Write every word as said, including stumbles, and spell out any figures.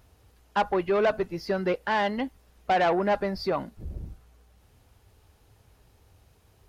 apoyó la petición de Anne para una pensión.